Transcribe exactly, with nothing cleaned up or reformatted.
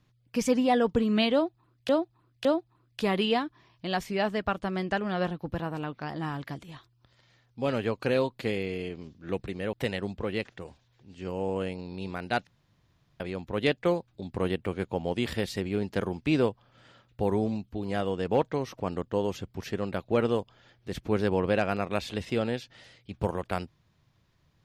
¿Qué sería lo primero yo, yo, que haría en la ciudad departamental una vez recuperada la, la alcaldía? Bueno, yo creo que lo primero es tener un proyecto. Yo en mi mandato había un proyecto, un proyecto que, como dije, se vio interrumpido por un puñado de votos cuando todos se pusieron de acuerdo después de volver a ganar las elecciones y, por lo tanto,